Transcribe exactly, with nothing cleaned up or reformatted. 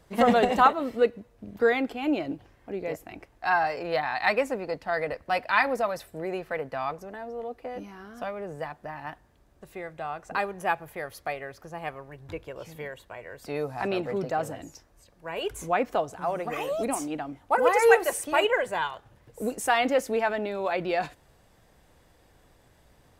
from the top of the Grand Canyon. What do you guys think? Uh, yeah, I guess if you could target it. Like, I was always really afraid of dogs when I was a little kid. Yeah. So I would have zapped that. The fear of dogs? I would zap a fear of spiders because I have a ridiculous yeah. fear of spiders. Do have I mean, who doesn't? Right? Wipe those out right? again. We don't need them. Why don't Why we just wipe the spiders out? We, scientists, we have a new idea.